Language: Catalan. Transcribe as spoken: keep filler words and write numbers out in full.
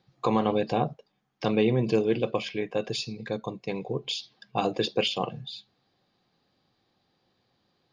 Com a novetat, també hem introduït la possibilitat de sindicar continguts a altres persones.